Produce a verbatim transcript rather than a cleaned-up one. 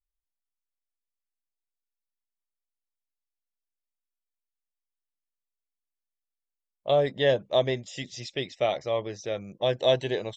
I yeah, I mean she she speaks facts. I was um I I did it on a